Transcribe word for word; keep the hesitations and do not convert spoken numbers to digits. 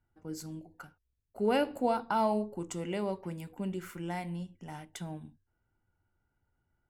zinapozunguka. Kuwekwa au kutolewa kwenye kundi fulani la atomu.